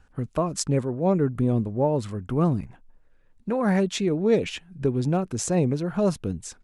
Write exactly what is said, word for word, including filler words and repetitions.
Her thoughts never wandered beyond the walls of her dwelling, nor had she a wish that was not the same as her husband's.